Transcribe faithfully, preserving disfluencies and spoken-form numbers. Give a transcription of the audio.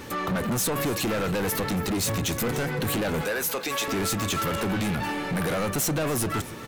Кмет на София от хиляда деветстотин тридесет и четвърта до хиляда деветстотин четиридесет и четвърта година. Наградата се дава за